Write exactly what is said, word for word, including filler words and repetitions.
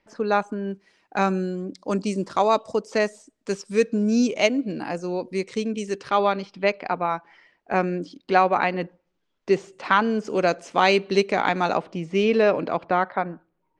zu lassen. Ähm, und diesen Trauerprozess, das wird nie enden. Also wir kriegen diese Trauer nicht weg, aber ähm, ich glaube, eine Distanz oder zwei Blicke einmal auf die Seele, und auch da kann